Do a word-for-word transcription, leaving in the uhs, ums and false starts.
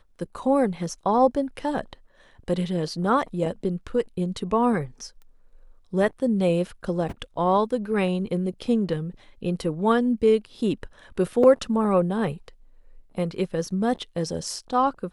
The corn has all been cut, but it has not yet been put into barns. Let the knave collect all the grain in the kingdom into one big heap before tomorrow night, and if as much as a stalk of